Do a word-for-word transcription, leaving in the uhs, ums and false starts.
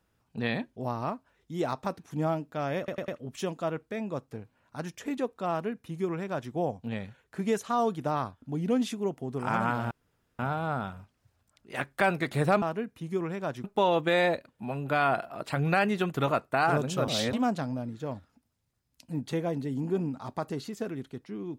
네. 와 이 아파트 분양가의 옵션가를 뺀 것들 아주 최저가를 비교를 해가지고 네. 그게 사억이다 뭐 이런 식으로 보도를 아, 하는 거예요. 아, 약간 그 계산을 비교를 해가지고 법에 뭔가 장난이 좀 들어갔다. 그렇죠. 심한 장난이죠. 제가 이제 인근 아파트의 시세를 이렇게 쭉